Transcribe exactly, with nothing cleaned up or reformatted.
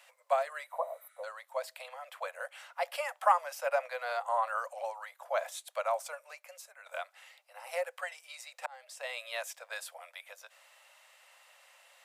by request. A request came on Twitter. I can't promise that I'm going to honor all requests, but I'll certainly consider them. And I had a pretty easy time saying yes to this one because it...